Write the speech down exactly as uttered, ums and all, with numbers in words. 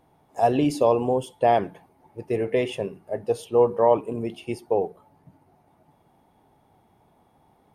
Alice almost stamped with irritation at the slow drawl in which he spoke.